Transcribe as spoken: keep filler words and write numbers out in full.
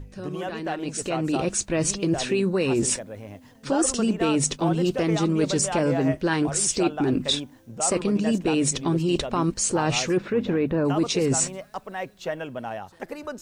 Thermodynamics can be expressed in three ways. Firstly, based on heat engine, which is Kelvin Planck's statement. Secondly, based on heat pump slash refrigerator, which is